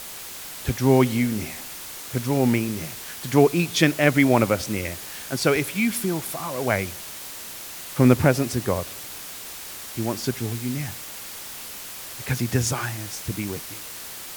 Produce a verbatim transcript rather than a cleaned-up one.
to draw you near, to draw me near, to draw each and every one of us near. And so if you feel far away from the presence of God, he wants to draw you near because he desires to be with you.